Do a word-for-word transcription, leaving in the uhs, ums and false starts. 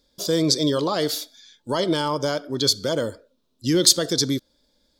things in your life right now that were just better. You expect it to be